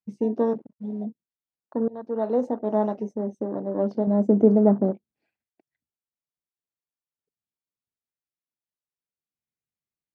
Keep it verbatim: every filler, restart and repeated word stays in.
Distinto con, con la naturaleza, pero ahora quise decir, bueno, igual suena a sentirme mejor.